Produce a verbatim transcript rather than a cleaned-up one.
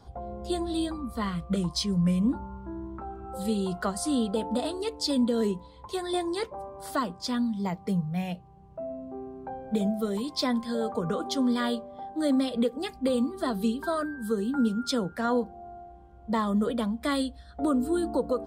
thiêng liêng và đầy trìu mến. Vì có gì đẹp đẽ nhất trên đời, thiêng liêng nhất phải chăng là tình mẹ? Đến với trang thơ của Đỗ Trung Lai, người mẹ được nhắc đến và ví von với miếng trầu cau. Bao nỗi đắng cay, buồn vui của cuộc